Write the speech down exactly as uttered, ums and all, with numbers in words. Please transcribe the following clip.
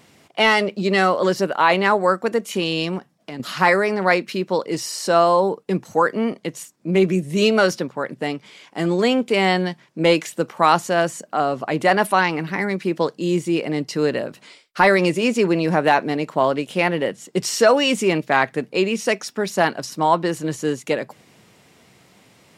And, you know, Elizabeth, I now work with a team, and hiring the right people is so important. It's maybe the most important thing. And LinkedIn makes the process of identifying and hiring people easy and intuitive. Hiring is easy when you have that many quality candidates. It's so easy, in fact, that eighty-six percent of small businesses get a